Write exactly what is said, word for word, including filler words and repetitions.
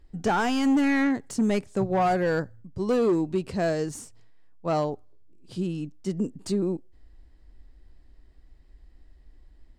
dye in there to make the water blue because, well, he didn't do